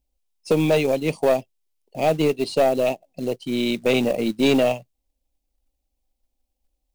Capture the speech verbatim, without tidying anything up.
ثم أيها الإخوة، هذه الرسالة التي بين أيدينا